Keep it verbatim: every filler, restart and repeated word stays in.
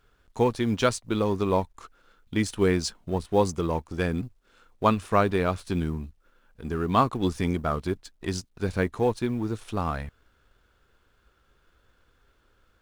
Caught him just below the lock, leastways what was the lock then, one Friday afternoon, and the remarkable thing about it is that I caught him with a fly.